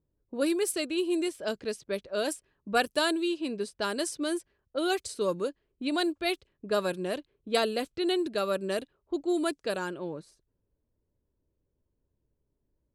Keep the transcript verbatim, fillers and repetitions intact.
وُہِمہِ صٔدی ہِنٛدِس ٲخرس پیٚٹھ ٲس برطانوی ہِنٛدُستانس منٛز ٲٹھ صوبہٕ یِمن پیٚٹھ گورنر یا لیٚفٹیٚننٛٹ گورنر حُکوٗمت کران اوس۔